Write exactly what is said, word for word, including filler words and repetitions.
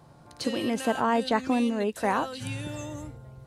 to witness that I, Jacqueline Marie Crouch,